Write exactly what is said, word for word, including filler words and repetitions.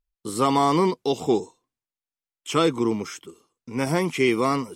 Zamanın oxu. Çay qurumuşdu. Nəhəng heyvan